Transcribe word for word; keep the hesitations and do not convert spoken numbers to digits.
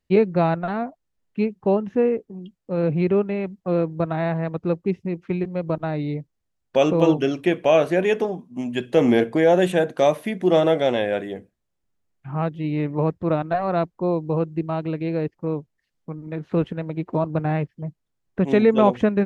ये गाना कि कौन से हीरो ने अ, बनाया है, मतलब किस फिल्म में बना है ये? पल पल तो दिल के पास, यार ये तो जितना मेरे को याद है शायद काफी पुराना गाना है यार ये। हाँ जी, ये बहुत पुराना है और आपको बहुत दिमाग लगेगा इसको सुनने सोचने में कि कौन बनाया है इसमें। तो हम्म, चलिए मैं चलो। ऑप्शन दे